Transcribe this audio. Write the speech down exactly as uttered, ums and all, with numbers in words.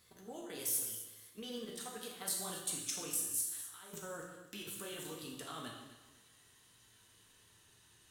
uproariously, meaning the target has one of two choices. Either be afraid of looking dumb and